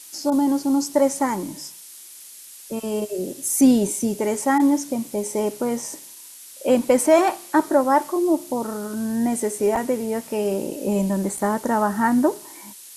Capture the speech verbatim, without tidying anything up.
más o menos unos tres años. Eh, sí, sí, tres años que empecé, pues, empecé a probar como por necesidad debido a que en donde estaba trabajando